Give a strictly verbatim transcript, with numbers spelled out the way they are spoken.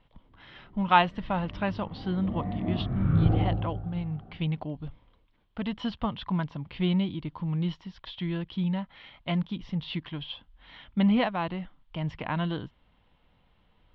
Hun rejste for halvtreds år siden rundt i Østen i et halvt år med en kvindegruppe. På det tidspunkt skulle man som kvinde i det kommunistisk styrede Kina angive sin cyklus. Men her var det ganske anderledes.